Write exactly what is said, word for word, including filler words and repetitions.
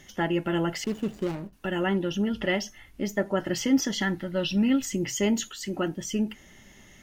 pressupostària per a l'acció social per a l'any dos mil tres és de quatre-cents seixanta-dos mil cinc-cents cinquanta-cinc